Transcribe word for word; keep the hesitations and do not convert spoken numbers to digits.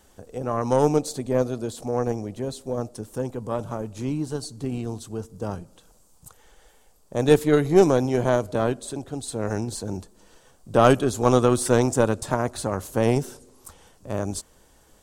In our moments together this morning, we just want to think about how Jesus deals with doubt. And if you're human, you have doubts and concerns, and doubt is one of those things that attacks our faith. And